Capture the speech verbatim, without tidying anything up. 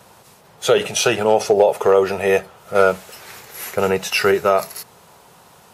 So you can see an awful lot of corrosion here. Um, going to need to treat that.